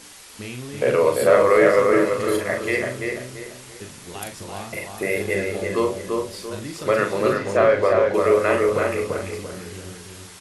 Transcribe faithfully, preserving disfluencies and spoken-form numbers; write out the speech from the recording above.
pero o sea, bro, yo me impresiona que este, el mundo, bueno, el mundo sí sabe cuando ocurre un año, un año, un año.